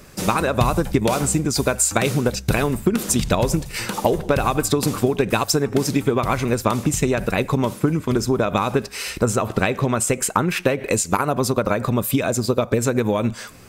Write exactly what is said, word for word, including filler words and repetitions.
waren erwartet, geworden sind es sogar zweihundertdreiundfünfzigtausend. Auch bei der Arbeitslosenquote gab es eine positive Überraschung. Es waren bisher ja drei Komma fünf und es wurde erwartet, dass es auf drei Komma sechs ansteigt. Es waren aber sogar drei Komma vier, also sogar besser geworden.